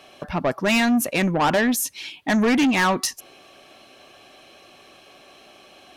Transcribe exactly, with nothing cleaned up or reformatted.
public lands and waters, and rooting out